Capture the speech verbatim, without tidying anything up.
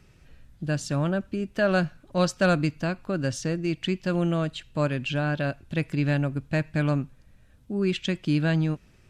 Da se ona pitala, ostala bi tako da sedi čitavu noć pored žara prekrivenog pepelom u iščekivanju